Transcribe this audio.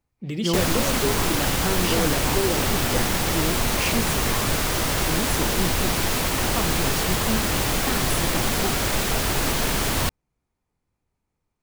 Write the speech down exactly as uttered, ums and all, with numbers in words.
Dirisha dogo la pango la boya kubwa由狮子王无所畏惧，放任虚空大肆摆动。